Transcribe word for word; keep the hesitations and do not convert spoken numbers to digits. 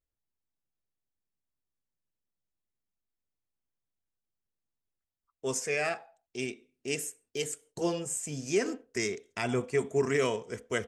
O sea, eh, es, es consiguiente a lo que ocurrió después,